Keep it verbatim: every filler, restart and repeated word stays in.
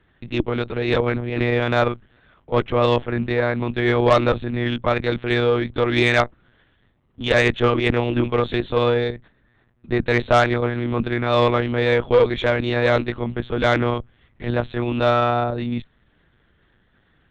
El equipo el otro día, bueno, viene de ganar ocho a dos frente al Montevideo Wanderers en el Parque Alfredo Víctor Viera. Y ha hecho, viene de un proceso de, de tres años con el mismo entrenador, la misma idea de juego que ya venía de antes con Pesolano en la segunda división.